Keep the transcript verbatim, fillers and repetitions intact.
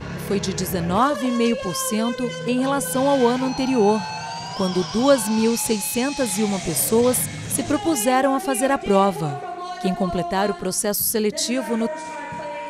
foi de dezenove vírgula cinco por cento em relação ao ano anterior, quando duas mil seiscentas e uma pessoas se propuseram a fazer a prova. Quem completar o processo seletivo no